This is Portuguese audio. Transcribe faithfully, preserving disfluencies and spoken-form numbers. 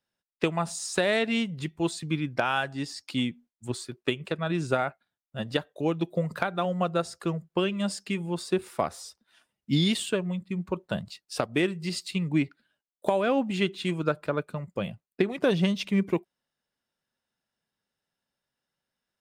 tem uma série de possibilidades que você tem que analisar, né, de acordo com cada uma das campanhas que você faz. E isso é muito importante, saber distinguir qual é o objetivo daquela campanha. Tem muita gente que me procura